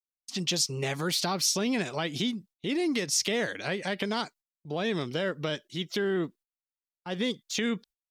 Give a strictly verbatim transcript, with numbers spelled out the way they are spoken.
just never stopped slinging it. Like he, he didn't get scared. I, I cannot blame him there, but he threw, I think, two